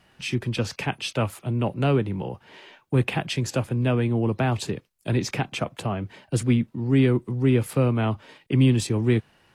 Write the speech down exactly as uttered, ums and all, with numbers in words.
you can just catch stuff and not know anymore. We're catching stuff and knowing all about it, and it's catch-up time as we re- reaffirm our immunity or re-